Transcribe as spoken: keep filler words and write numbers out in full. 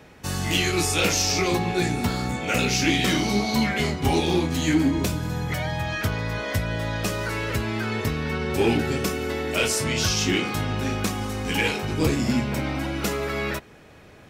Мир зажженных нашею любовью, Богом освященных для двоих.